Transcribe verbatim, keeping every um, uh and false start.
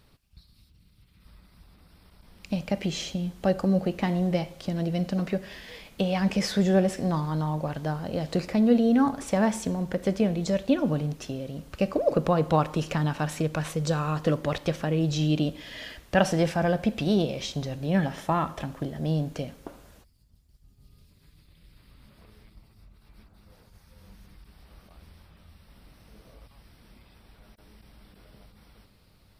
Eh, capisci? Poi comunque i cani invecchiano, diventano più... E anche su giù dalle... sc- No, no, guarda, io ho detto il cagnolino, se avessimo un pezzettino di giardino, volentieri. Perché comunque poi porti il cane a farsi le passeggiate, lo porti a fare i giri. Però se deve fare la pipì, esce in giardino e la fa tranquillamente.